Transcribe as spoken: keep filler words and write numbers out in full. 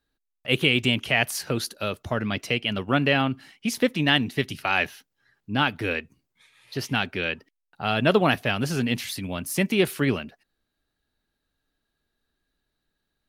a k a. Dan Katz, host of Pardon My Take and The Rundown. He's fifty-nine and fifty-five. Not good. Just not good. Uh, another one I found. This is an interesting one. Cynthia Freeland.